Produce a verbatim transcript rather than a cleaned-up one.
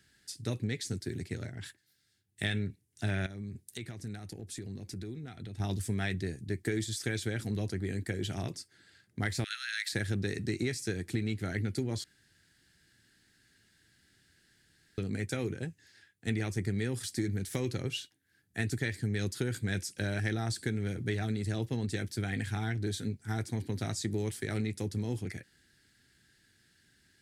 Dat mixt natuurlijk heel erg. En um, ik had inderdaad de optie om dat te doen. Nou, dat haalde voor mij de, de keuzestress weg, omdat ik weer een keuze had. Maar ik zal heel eerlijk zeggen, de, de eerste kliniek waar ik naartoe was, een methode. En die had ik een mail gestuurd met foto's. En toen kreeg ik een mail terug met, uh, helaas kunnen we bij jou niet helpen, want je hebt te weinig haar. Dus een haartransplantatie behoort voor jou niet tot de mogelijkheid.